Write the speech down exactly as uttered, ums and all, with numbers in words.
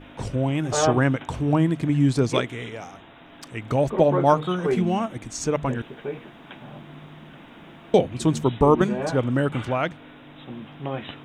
coin, a um, ceramic coin. It can be used as like a uh, a golf ball marker if you want. It can sit up on your. Cool. This one's for bourbon. It's got an American flag. Some nice